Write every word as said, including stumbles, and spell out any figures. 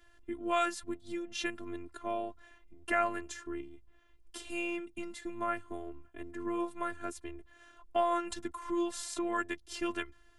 It was what you gentlemen call gallantry, came into my home and drove my husband on to the cruel sword that killed him.